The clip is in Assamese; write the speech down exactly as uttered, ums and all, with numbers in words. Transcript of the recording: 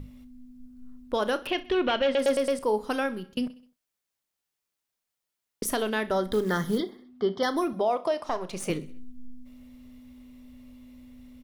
পদক্ষেপটোৰ বাবে কৌশলৰ মিটিং পৰিচালনাৰ দলটো নাহিল তেতিয়া মোৰ বৰকৈ খং উঠিছিল